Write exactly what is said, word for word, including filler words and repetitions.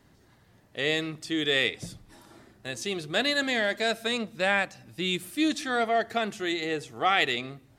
in two days. And it seems many in America think that the future of our country is riding